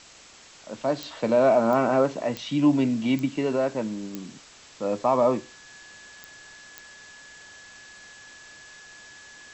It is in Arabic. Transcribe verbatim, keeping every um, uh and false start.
فشخ. لا لا، انا انا بس اشيله من جيبي كده ده كان صعب قوي.